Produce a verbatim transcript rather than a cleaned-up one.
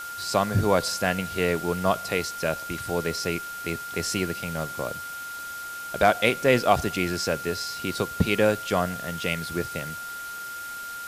some who are standing here will not taste death before they see, they, they see the kingdom of God." About eight days after Jesus said this, he took Peter, John, and James with him,